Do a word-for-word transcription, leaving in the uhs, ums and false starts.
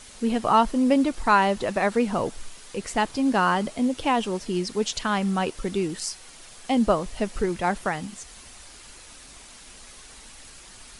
We have often been deprived of every hope, except in God and the casualties which time might produce, and both have proved our friends.